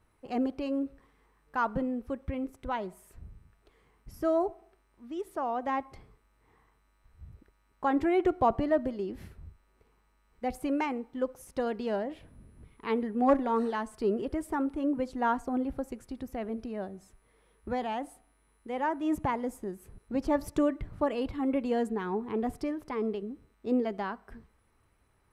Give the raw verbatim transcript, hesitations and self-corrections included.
emitting carbon footprints twice. So we saw that, contrary to popular belief, that cement looks sturdier and more long-lasting, it is something which lasts only for sixty to seventy years. Whereas there are these palaces which have stood for eight hundred years now and are still standing in Ladakh,